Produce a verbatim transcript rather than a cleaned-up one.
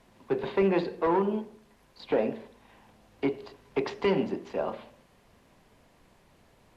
with the finger's own strength, it extends itself